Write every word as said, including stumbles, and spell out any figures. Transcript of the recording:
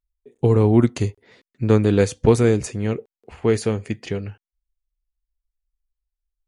Orourke, donde la esposa del Señor fue su anfitriona.